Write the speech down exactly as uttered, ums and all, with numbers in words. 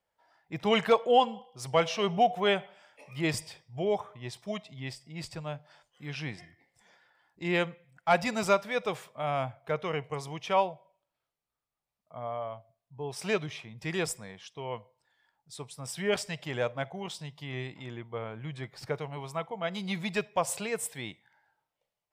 И только Он с большой буквы есть Бог, есть путь, есть истина и жизнь. И один из ответов, который прозвучал, был следующий, интересный, что, собственно, сверстники или однокурсники, или люди, с которыми вы знакомы, они не видят последствий